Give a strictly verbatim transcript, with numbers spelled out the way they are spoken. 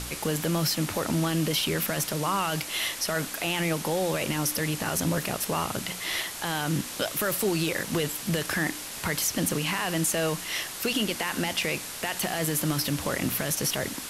It was the most important one this year for us to log. So our annual goal right now is thirty thousand workouts logged um, for a full year with the current participants that we have. And so if we can get that metric, that to us is the most important for us to start